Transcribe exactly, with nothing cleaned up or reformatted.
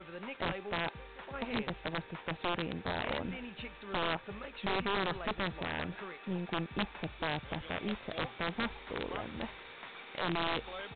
over the Nick label by hand. Any chicks to relax to make sure you the label correct. Niin kuin itse päättää itse ottaa vastuullemme. Eli